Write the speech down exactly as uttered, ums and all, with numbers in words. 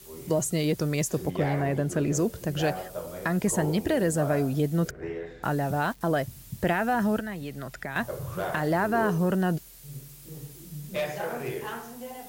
Vlastne je to miesto poklonu na jeden celý zub, takže Anke sa neprerezávajú jednotka a ľavá, ale pravá horná jednotka a ľavá horná...